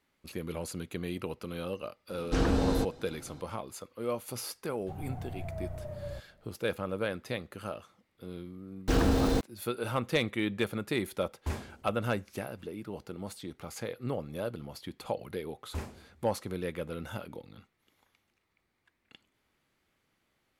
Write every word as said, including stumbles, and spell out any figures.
egentligen vill ha så mycket med idrotten att göra. Jag har fått det liksom på halsen. Och jag förstår inte riktigt hur Stefan Löfven tänker här. För han tänker ju definitivt att, att den här jävla idrotten måste ju placera, någon jävel måste ju ta det också. Var ska vi lägga det den här gången?